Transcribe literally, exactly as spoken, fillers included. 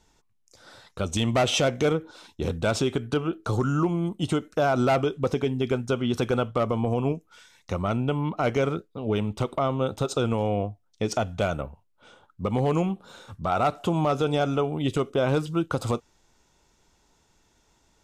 ከዚህም ባሻገር የህዳሴ ግድብ ከሁሉም ኢትዮጵያ ላብ በተገኘ ገንዘብ እየተገነባ በመሆኑ ከማንም አገር ወይም ተቋም ተጽዕኖ የጸዳ ነው በመሆኑም በአራቱም ማዕዘን ያለው የኢትዮጵያ ህዝብ ከተፈ